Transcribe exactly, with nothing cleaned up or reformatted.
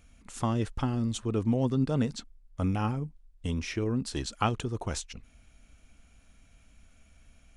Five pounds would have more than done it, and now insurance is out of the question.